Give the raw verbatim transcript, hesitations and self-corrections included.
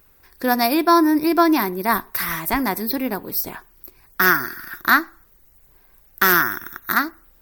그러나 일 번은 일 번이 아니라 가장 낮은 소리라고 했어요. 아, 아, 아, 아.